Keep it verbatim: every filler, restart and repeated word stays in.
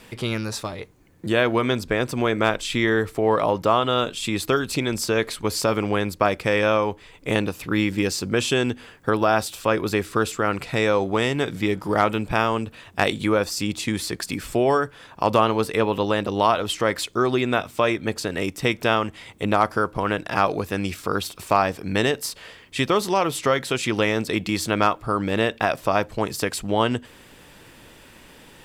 picking in this fight. Yeah, women's bantamweight match here for Aldana. She's thirteen and six with seven wins by K O and three via submission. Her last fight was a first-round K O win via ground and pound at U F C two sixty-four. Aldana was able to land a lot of strikes early in that fight, mix in a takedown, and knock her opponent out within the first five minutes. She throws a lot of strikes, so she lands a decent amount per minute at five point six one.